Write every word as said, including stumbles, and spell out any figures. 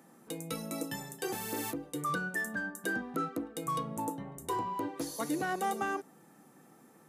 Wakina mama